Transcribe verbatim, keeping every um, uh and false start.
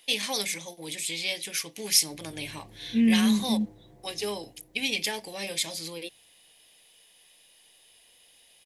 内耗的时候，我就直接就说不行，我不能内耗。然后嗯我就因为你知道国外有小组作业。